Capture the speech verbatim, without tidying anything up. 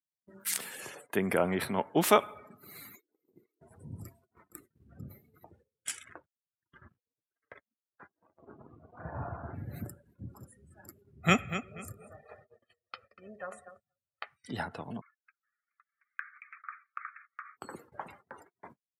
Dann gehe ich noch rauf. Hm? Hm? Ja, da noch.